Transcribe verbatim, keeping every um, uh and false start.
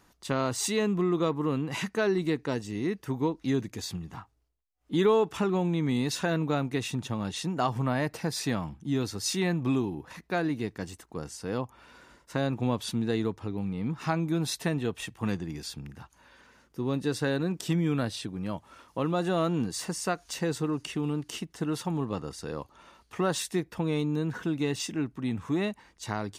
자, 씨엔블루가 부른 헷갈리게까지 두 곡 이어듣겠습니다. 일오팔공님이 사연과 함께 신청하신 나훈아의 테스형, 이어서 씨엔블루 헷갈리게까지 듣고 왔어요. 사연 고맙습니다. 일오팔공님. 항균 스탠즈 없이 보내드리겠습니다. 두 번째 사연은 김유나 씨군요. 얼마 전 새싹 채소를 키우는 키트를 선물 받았어요. 플라스틱 통에 있는 흙에 씨를 뿌린 후에 잘